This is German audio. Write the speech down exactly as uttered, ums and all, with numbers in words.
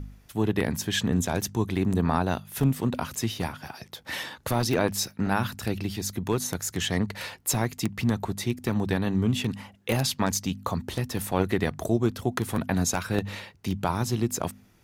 wurde der inzwischen in Salzburg lebende Maler fünfundachtzig Jahre alt. Quasi als nachträgliches Geburtstagsgeschenk zeigt die Pinakothek der Modernen München erstmals die komplette Folge der Probedrucke von einer Sache, die Baselitz auf